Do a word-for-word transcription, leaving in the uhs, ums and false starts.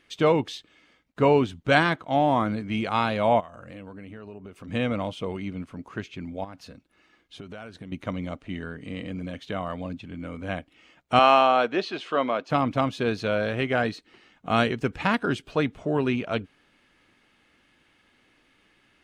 Stokes goes back on the I R, and we're going to hear a little bit from him and also even from Christian Watson. So that is going to be coming up here in the next hour. I wanted you to know that. Uh, this is from uh, Tom. Tom says, uh, hey, guys, uh, if the Packers play poorly again,